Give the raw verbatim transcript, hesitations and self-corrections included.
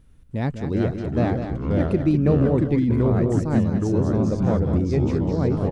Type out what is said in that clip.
Naturally, after that, there could be no more dignified silences on the part of the injured wife